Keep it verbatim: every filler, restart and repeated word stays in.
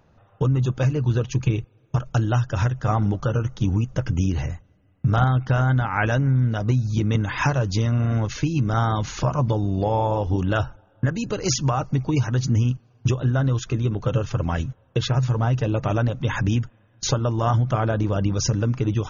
उनमें जो पहले गुजर चुके, और अल्लाह का हर काम मुकर्रर की हुई तकदीर है। मा कान अलन नबिय्य मिन हरजिन फीमा फरदल्लाहु लह, नबी पर इस बात में कोई हरज नहीं जो अल्लाह ने उसके लिए मुकर्रर फरमाई। इरशाद फरमाया कि अल्लाह ताला ने अपने हबीब सल्लल्लाहु ताला अलैहि वसल्लम के लिए जो